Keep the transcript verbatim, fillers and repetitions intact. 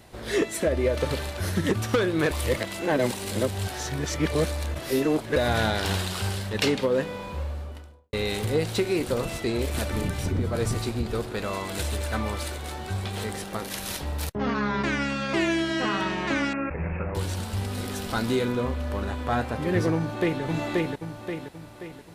ありがとう。Todo el mercado. No, no, no. Se decimos. Illustra el trípode. Eh, es chiquito, sí. Al principio parece chiquito, pero necesitamos expandirlo por las patas. Viene con un pelo, un pelo, un pelo, un pelo.